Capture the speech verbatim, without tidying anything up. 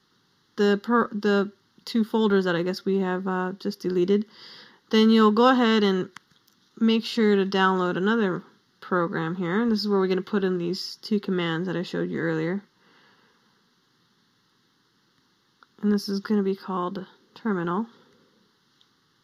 the per the two folders that I guess we have uh, just deleted, then you'll go ahead and make sure to download another program here, and this is where we're going to put in these two commands that I showed you earlier. And this is going to be called Terminal.